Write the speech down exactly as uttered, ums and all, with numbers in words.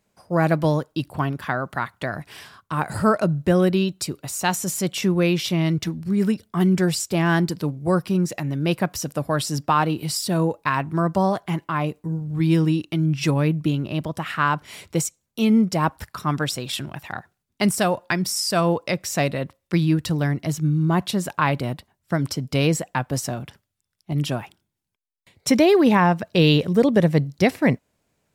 incredible equine chiropractor. Uh, her ability to assess a situation, to really understand the workings and the makeups of the horse's body is so admirable. And I really enjoyed being able to have this in-depth conversation with her. And so I'm so excited for you to learn as much as I did from today's episode. Enjoy. Today we have a little bit of a different